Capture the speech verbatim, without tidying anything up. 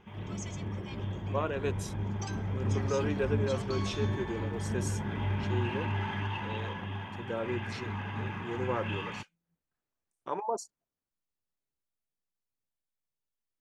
Var evet. Mırmırlarıyla da biraz böyle şey yapıyor diyorlar. O ses şeyiyle e, tedavi edici e, bir yönü var diyorlar. Ama